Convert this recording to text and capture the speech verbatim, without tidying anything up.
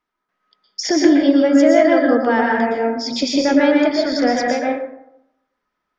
Subì l'invasione longobarda, successivamente assunse l'aspetto